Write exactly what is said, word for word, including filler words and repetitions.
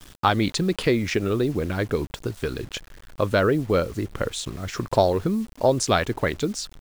I meet him occasionally when I go to the village. A very worthy person. I should call him on slight acquaintance.